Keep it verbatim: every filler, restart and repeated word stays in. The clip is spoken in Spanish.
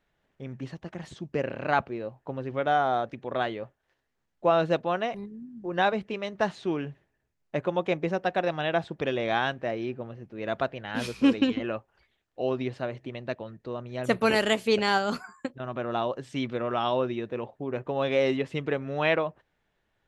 Empieza a atacar súper rápido, como si fuera tipo rayo. Cuando se pone Mm. una vestimenta azul, es como que empieza a atacar de manera súper elegante ahí, como si estuviera patinando sobre hielo. Odio esa vestimenta con toda mi Se alma, pone pero refinado. no, no, pero la o- sí, pero la odio, te lo juro. Es como que yo siempre muero